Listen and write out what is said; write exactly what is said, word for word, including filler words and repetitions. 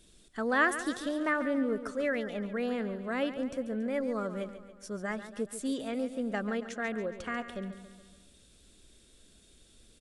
At last he came out into a clearing and ran right into the middle of it so that he could see anything that might try to attack him.